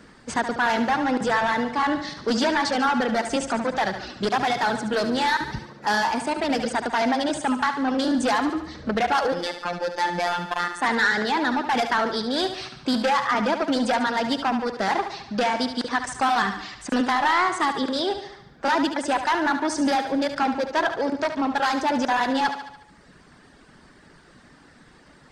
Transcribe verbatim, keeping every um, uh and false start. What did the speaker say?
satu Palembang menjalankan ujian nasional berbasis komputer. Bila pada tahun sebelumnya uh, S M P Negeri satu Palembang ini sempat meminjam beberapa unit komputer dalam pelaksanaannya, namun pada tahun ini tidak ada peminjaman lagi komputer dari pihak sekolah. Sementara saat ini telah dipersiapkan enam puluh sembilan unit komputer untuk memperlancar jalannya